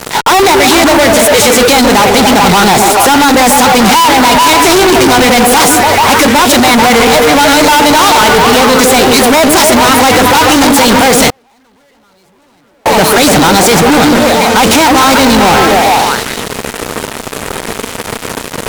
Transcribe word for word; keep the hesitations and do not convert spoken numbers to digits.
I'll never hear the word suspicious again without thinking upon us. Someone does something bad, and I can't say anything other than sus. I could watch a man murder everyone I love, and all I would be able to say is red sus and laugh like a fucking insane person. The phrase among us is ruined. I can't lie anymore.